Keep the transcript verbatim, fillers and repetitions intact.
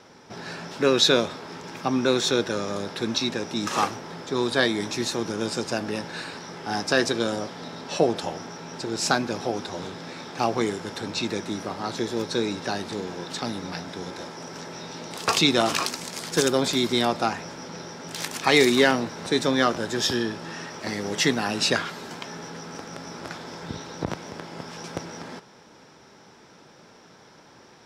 垃圾，他们垃圾的囤积的地方，就在园区收的垃圾站边，啊、呃，在这个后头，这个山的后头，它会有一个囤积的地方啊，所以说这一带就苍蝇蛮多的。记得这个东西一定要带。还有一样最重要的就是，哎，我去拿一下。